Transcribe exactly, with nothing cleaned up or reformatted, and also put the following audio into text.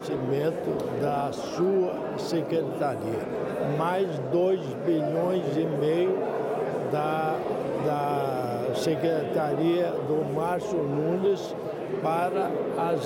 Da sua secretaria, mais dois bilhões e meio da, da Secretaria do Márcio Nunes para as